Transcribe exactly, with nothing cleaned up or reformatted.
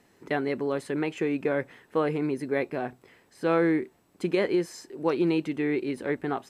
down there below, so make sure you go follow him. He's a great guy. So to get this, what you need to do is open up